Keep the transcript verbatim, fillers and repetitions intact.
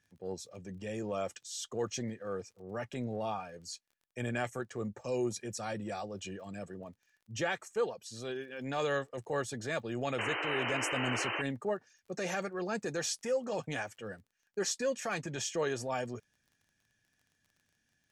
examples of the gay left scorching the earth, wrecking lives in an effort to impose its ideology on everyone. Jack Phillips is a, another, of course, example. He won a victory against them in the Supreme Court, but they haven't relented. They're still going after him. They're still trying to destroy his livelihood.